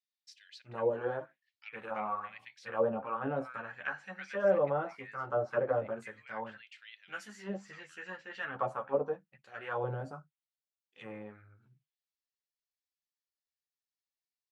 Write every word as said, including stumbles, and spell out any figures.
Una vuelve, pero, pero bueno, por lo menos para hacer, hacer algo más y estaban tan cerca me parece que está bueno. No sé si, si, si, si es ella en el pasaporte, estaría bueno eso. Eh,